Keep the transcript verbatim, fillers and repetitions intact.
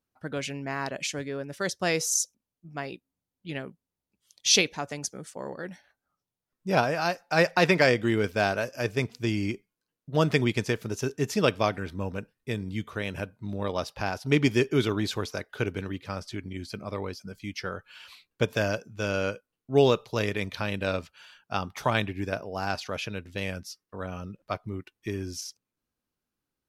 Prigozhin mad at Shoigu in the first place might, you know, shape how things move forward. Yeah, I, I, I think I agree with that. I, I think the one thing we can say for this, it seemed like Wagner's moment in Ukraine had more or less passed. Maybe the, it was a resource that could have been reconstituted and used in other ways in the future. But the the role it played in kind of um, trying to do that last Russian advance around Bakhmut is